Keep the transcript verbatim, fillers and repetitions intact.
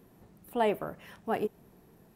flavor. What you